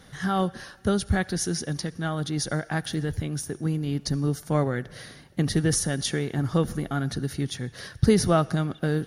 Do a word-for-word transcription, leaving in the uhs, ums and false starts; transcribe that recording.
how those practices and technologies are actually the things that we need to move forward into this century and hopefully on into the future. Please welcome uh,